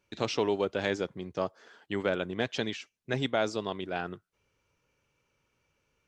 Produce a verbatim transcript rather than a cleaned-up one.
Itt hasonló volt a helyzet, mint a Juve elleni meccsen is. Ne hibázzon a Milán.